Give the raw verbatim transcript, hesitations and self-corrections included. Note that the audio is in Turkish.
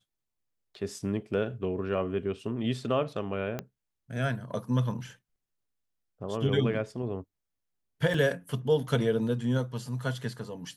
Kesinlikle doğru cevap veriyorsun. İyisin abi sen bayağı ya. Yani aklımda kalmış. Tamam yolla Soruyorum. gelsin o zaman. Pele futbol kariyerinde Dünya Kupası'nı kaç kez kazanmıştır?